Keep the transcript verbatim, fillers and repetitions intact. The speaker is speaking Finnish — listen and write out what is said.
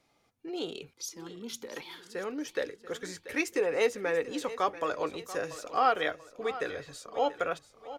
Niin. Se on mysteeri. Se on mysteeri, koska siis Kristinen ensimmäinen iso kappale on itse asiassa aaria kuvitteellisessa oopperassa,